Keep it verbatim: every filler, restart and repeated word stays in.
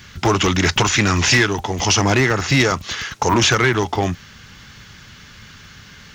Puerto, el director financiero, con José María García, con Luis Herrero, con